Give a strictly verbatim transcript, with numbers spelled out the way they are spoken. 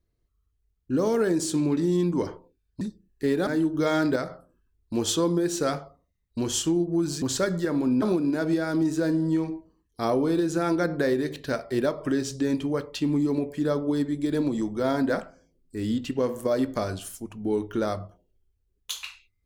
Lawrence Mulindwa era Uganda, musomesa, musuubuzi, musajja munnabyamizannyo, aweereza nga director era president wa ttiimu y'omupiira gw'ebigere mu Uganda eyitibwa Vipers Football Club.